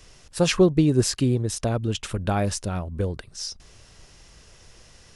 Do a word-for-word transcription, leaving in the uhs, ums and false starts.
Such will be the scheme established for diastyle buildings.